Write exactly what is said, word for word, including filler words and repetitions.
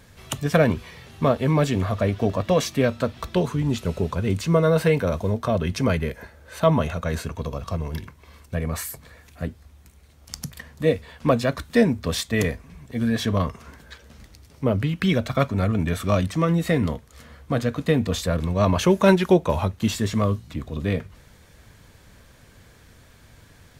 でさらに、まあ、閻魔人の破壊効果とシティアタックと封印主の効果でいちまんななせんえん以下がこのカードいちまいでさんまい破壊することが可能になります。はい、で、まあ、弱点としてエグゼッシュ版、まあ、ビーピー が高くなるんですがいちまんにせんの、まあ、弱点としてあるのが、まあ、召喚時効果を発揮してしまうっていうことで、